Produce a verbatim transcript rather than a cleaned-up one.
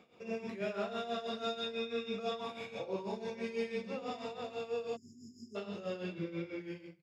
كان البحر مدادا